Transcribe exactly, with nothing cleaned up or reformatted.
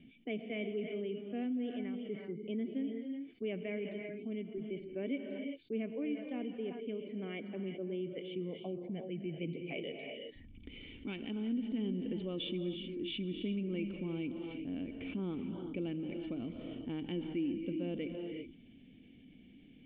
They said, "We believe firmly in our sister's innocence. We are very disappointed with this verdict. We have already started the appeal tonight and we believe that she will ultimately be vindicated." Right, and I understand as well she was she was seemingly quite uh, calm, Ghislaine Maxwell, uh, as the, the verdict